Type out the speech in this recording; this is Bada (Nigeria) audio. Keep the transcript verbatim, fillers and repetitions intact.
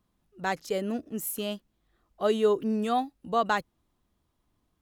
ɓacɛnu ŋsiɛ, ɔyɔ ŋyɔ bɔ́ ɓa